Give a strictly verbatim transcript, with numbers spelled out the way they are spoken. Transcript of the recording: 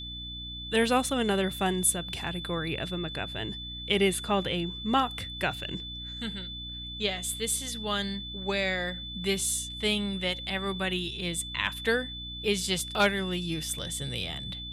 There's also another fun subcategory of a MacGuffin. It is called a mock-guffin. Yes, this is one where this thing that everybody is after is just utterly useless in the end.